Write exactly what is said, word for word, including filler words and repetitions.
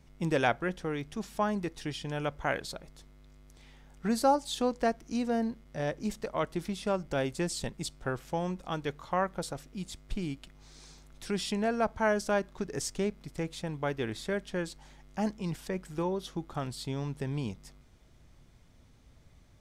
in the laboratory to find the Trichinella parasite. Results showed that even uh, if the artificial digestion is performed on the carcass of each pig, Trichinella parasite could escape detection by the researchers and infect those who consume the meat.